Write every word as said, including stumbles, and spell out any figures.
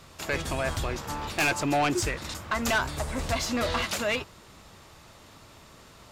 Professional athlete, and it's a mindset. I'm not a professional athlete.